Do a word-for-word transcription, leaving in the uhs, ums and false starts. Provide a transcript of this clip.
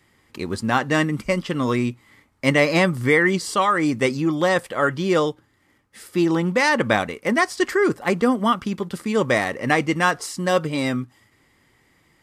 It was not done intentionally, and I am very sorry that you left our deal feeling bad about it. And that's the truth. I don't want people to feel bad, and I did not snub him